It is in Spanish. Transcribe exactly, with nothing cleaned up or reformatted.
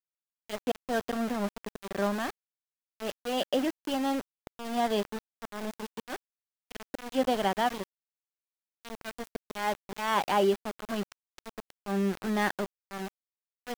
otro muy famoso que es Roma. Eh, eh, ellos tienen línea de gustos líquidos, pero son biodegradables. Entonces ya, ya ahí está como con una opción pues